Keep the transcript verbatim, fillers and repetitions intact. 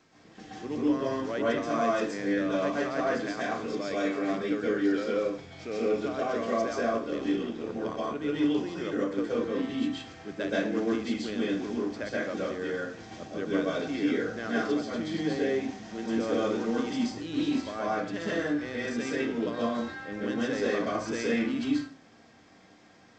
Little bump, right tides, and uh, high tide just happens like around eight thirty or so. So if the tide drops out, there'll be a little bit more bump. It'll be a little cleaner up at Cocoa Beach with that, that northeast wind, a little protected up there, up there by the pier. Now, it looks on Tuesday, winds uh, the northeast east, five to ten, and the same little bump, and Wednesday about the same east.